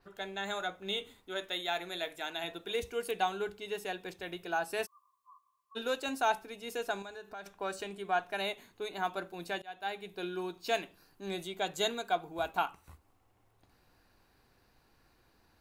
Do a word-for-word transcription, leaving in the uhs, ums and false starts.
करना है और अपनी जो है तैयारी में लग जाना है। तो प्ले स्टोर से डाउनलोड कीजिए self study classes. Trilochan Shastri ji से संबंधित फर्स्ट क्वेश्चन की बात करें तो यहाँ पर पूछा जाता है कि त्रिलोचन जी का जन्म कब हुआ था।